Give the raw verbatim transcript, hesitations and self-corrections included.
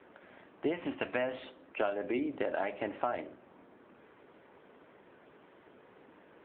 This is the best jalebi that I can find.